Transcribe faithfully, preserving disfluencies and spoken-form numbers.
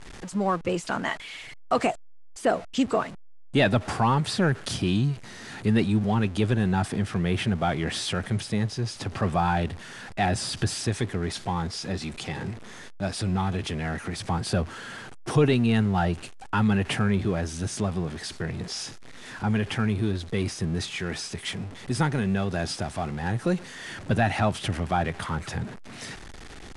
it's more based on that. Okay, so keep going. Yeah, the prompts are key in that you want to give it enough information about your circumstances to provide as specific a response as you can. Uh, so not a generic response. So putting in like, I'm an attorney who has this level of experience. I'm an attorney who is based in this jurisdiction. It's not going to know that stuff automatically, but that helps to provide a content.